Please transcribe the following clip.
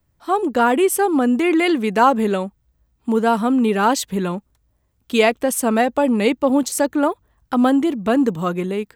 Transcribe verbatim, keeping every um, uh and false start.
हम गाड़ीसँ मन्दिर लेल विदा भेलहुँ मुदा हम निराश भेलहुँ किएक तँ समय पर नहि पहुँचि सकलहुँ आ मन्दिर बन्द भऽ गेलैक।